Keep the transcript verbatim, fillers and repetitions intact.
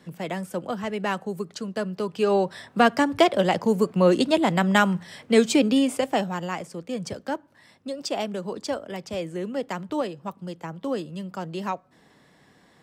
phải đang sống ở hai mươi ba khu vực trung tâm Tokyo và cam kết ở lại khu vực mới ít nhất là năm năm. Nếu chuyển đi sẽ phải hoàn lại số tiền trợ cấp. Những trẻ em được hỗ trợ là trẻ dưới mười tám tuổi hoặc mười tám tuổi nhưng còn đi học.